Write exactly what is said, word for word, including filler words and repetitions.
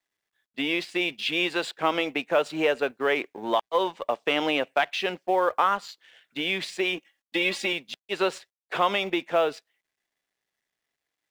Do you see Jesus coming because he has a great love, a family affection for us? Do you see, do you see Jesus coming because